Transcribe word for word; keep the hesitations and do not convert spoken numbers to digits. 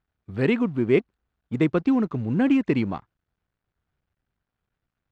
Very good Vivek! இதைப் பத்தி உனக்கு முன்னாடியே தெரியுமா?